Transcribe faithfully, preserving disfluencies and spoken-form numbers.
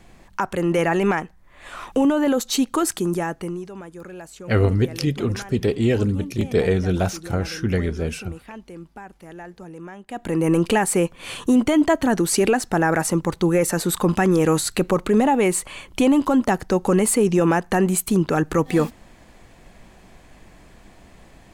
aprender alemán. Uno de los chicos, quien ya ha tenido mayor relación. Er war Mitglied und später Ehrenmitglied der Else Lasker Schülergesellschaft. Que aprenden en clase, intenta traducir las palabras en portugués a sus compañeros que por primera vez tienen contacto con ese idioma tan distinto al propio.